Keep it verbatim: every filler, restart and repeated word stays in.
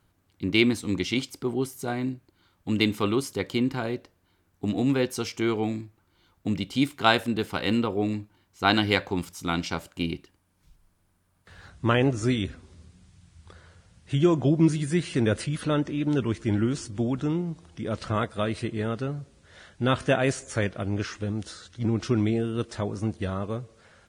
in dem es um Geschichtsbewusstsein, um den Verlust der Kindheit, um Umweltzerstörung, um die tiefgreifende Veränderung seiner Herkunftslandschaft geht. Mein See. Hier gruben sie sich in der Tieflandebene durch den Lößboden, die ertragreiche Erde, nach der Eiszeit angeschwemmt, die nun schon mehrere tausend Jahre